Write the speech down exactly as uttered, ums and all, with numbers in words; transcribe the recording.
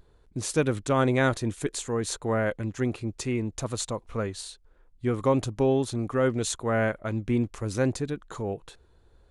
Instead of dining out in Fitzroy Square and drinking tea in Tavistock Place, you have gone to balls in Grosvenor Square and been presented at court.